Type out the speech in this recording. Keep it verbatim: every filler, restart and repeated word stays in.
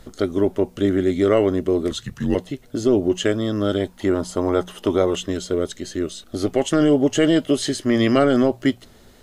група привилегировани български пилоти за обучение на реактивен самолет в тогавашния Съветски съюз. Започнали обучението си с минимален опит